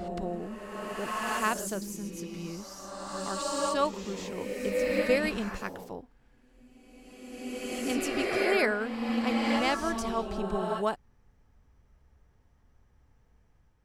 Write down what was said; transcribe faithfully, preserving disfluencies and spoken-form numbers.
people that have substance abuse are so crucial. It's very impactful. And to be clear, I never tell people what